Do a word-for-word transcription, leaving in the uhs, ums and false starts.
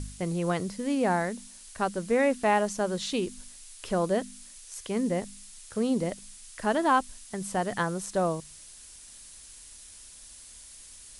Then he went into the yard, caught the very fattest of the sheep, killed it, skinned it, cleaned it, cut it up, and set it on the stove.